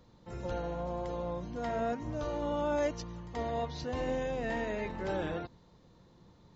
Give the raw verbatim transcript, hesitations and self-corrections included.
From the night of sacred